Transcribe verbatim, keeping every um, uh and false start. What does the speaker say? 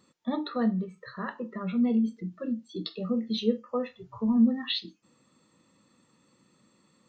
Antoine Lestra est un journaliste politique et religieux proche du courant monarchiste.